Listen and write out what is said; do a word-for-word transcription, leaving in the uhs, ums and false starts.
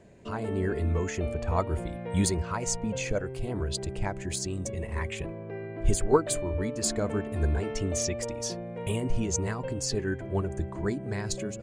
Pioneer in motion photography, using high-speed shutter cameras to capture scenes in action. His works were rediscovered in the nineteen sixties, and he is now considered one of the great masters